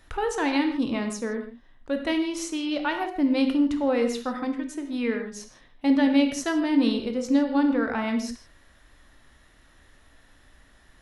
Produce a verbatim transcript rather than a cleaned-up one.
"'Pose I am," he answered. "But then you see I have been making toys for hundreds of years, and I make so many it is no wonder I am